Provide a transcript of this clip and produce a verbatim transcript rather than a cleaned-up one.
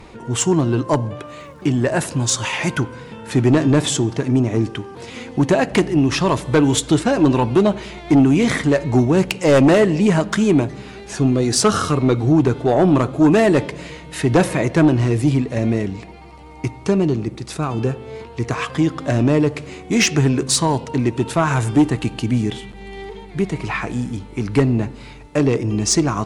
وصولا للأب اللي أفنى صحته في بناء نفسه وتأمين عيلته، وتأكد إنه شرف بل واصطفاء من ربنا إنه يخلق جواك آمال ليها قيمة، ثم يسخر مجهودك وعمرك ومالك في دفع تمن هذه الآمال. التمن اللي بتدفعه ده لتحقيق آمالك يشبه الأقساط اللي بتدفعها في بيتك الكبير، بيتك الحقيقي الجنة. ألا إن سلعة